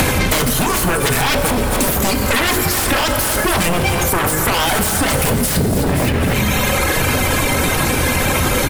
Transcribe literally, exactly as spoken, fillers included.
And here's what would happen if the Earth stopped spinning for five seconds.